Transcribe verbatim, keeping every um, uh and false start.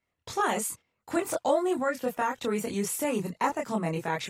Plus, Quince only works with factories that use safe and ethical manufacturing